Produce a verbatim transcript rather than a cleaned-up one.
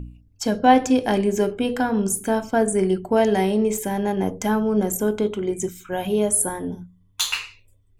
Chapati alizopika Mustafa zilikuwa laini sana na tamu na sote tulizifurahia sana.